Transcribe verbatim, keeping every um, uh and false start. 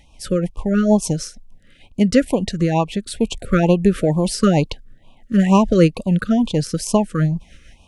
sort of paralysis, indifferent to the objects which crowded before her sight, and happily unconscious of suffering.